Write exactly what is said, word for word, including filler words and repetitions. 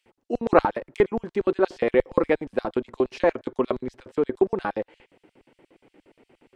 Un murale che è l'ultimo della serie organizzato di concerto con l'amministrazione comunale